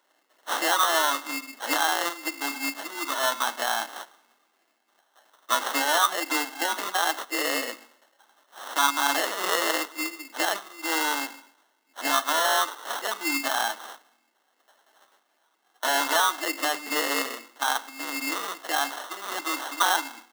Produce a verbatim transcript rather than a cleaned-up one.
Secara jalan menuju Ramadan, seorang dominasi kamare injango jarak kemudian orang kecil tak memiliki Rusman